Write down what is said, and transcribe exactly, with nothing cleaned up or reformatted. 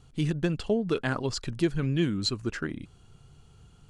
He had been told that Atlas could give him news of the tree.